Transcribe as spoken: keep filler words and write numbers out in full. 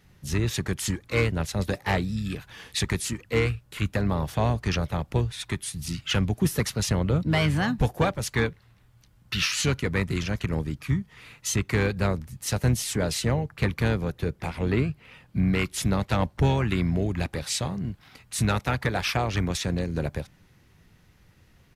dire ce que tu es, dans le sens de haïr. Ce que tu es crie tellement fort que j'entends pas ce que tu dis. J'aime beaucoup cette expression-là. Mais hein? Pourquoi? Parce que, puis je suis sûr qu'il y a bien des gens qui l'ont vécu, c'est que dans certaines situations, quelqu'un va te parler, mais tu n'entends pas les mots de la personne, tu n'entends que la charge émotionnelle de la personne.